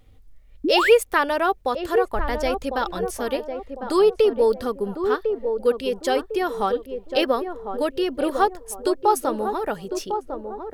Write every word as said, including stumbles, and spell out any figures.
ଏହି ସ୍ଥାନର ପଥର କଟାଯାଇଥିବା ଅଂଶରେ ଦୁଇଟି ବୌଦ୍ଧ ଗୁମ୍ଫା, ଗୋଟିଏ ଚୈତ୍ୟ ହଲ୍ ଏବଂ ଗୋଟିଏ ବୃହତ୍ ସ୍ତୂପ ସମୂହ ରହିଛି ।